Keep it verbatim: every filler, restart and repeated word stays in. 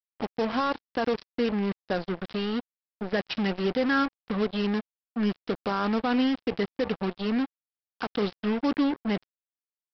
pohár starosty města Zuhří začne v jedenáct hodin místo plánovaných deset hodin, a to z důvodu